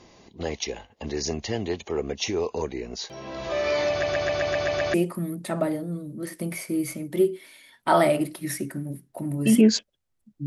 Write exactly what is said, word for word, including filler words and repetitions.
nature and is intended for a mature audience. Como trabalhando, você tem que ser sempre alegre, que eu sei como, como você. Isso.